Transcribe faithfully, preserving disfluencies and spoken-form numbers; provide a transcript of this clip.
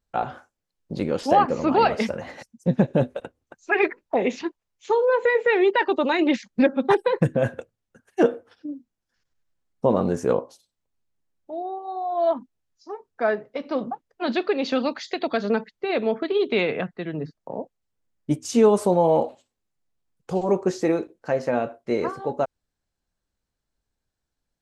あ、授業したりとかもありましたね。すごい。そ、そんな先生見たことないんですけど。そうなんですよ。おー、そっか。えっと、バックの塾に所属してとかじゃなくて、もうフリーでやってるんですか？一応その登録してる会社があって、そこあから